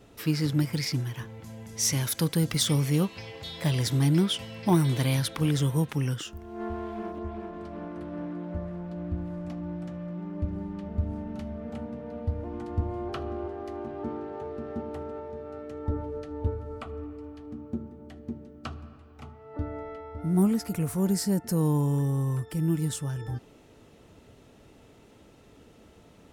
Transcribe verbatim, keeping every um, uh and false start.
Φύσης μέχρι σήμερα. Σε αυτό το επεισόδιο, καλεσμένος ο Ανδρέας Πολυζωγόπουλος. Μόλις κυκλοφόρησε το καινούριο σου άλμπουμ.